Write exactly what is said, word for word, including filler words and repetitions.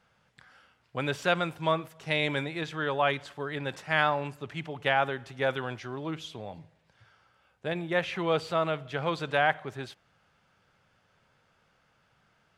When the seventh month came and the Israelites were in the towns, the people gathered together in Jerusalem. Then Yeshua, son of Jehozadak, with his